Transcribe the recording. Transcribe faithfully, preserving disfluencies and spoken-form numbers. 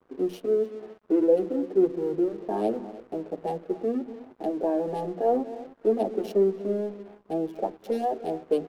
issues related to building size and capacity, environmental inefficiency, and structure and safety.